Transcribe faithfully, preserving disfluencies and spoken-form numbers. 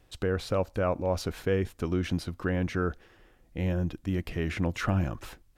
Despair, self-doubt, loss of faith, delusions of grandeur, and the occasional triumph.